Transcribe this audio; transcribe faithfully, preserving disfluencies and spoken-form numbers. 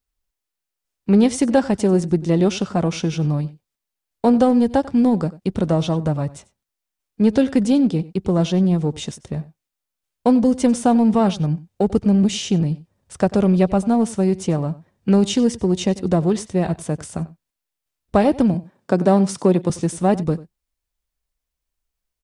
Мне всегда хотелось быть для Лёши хорошей женой. Он дал мне так много и продолжал давать. Не только деньги и положение в обществе. Он был тем самым важным, опытным мужчиной, с которым я познала свое тело, научилась получать удовольствие от секса. Поэтому, когда он вскоре после свадьбы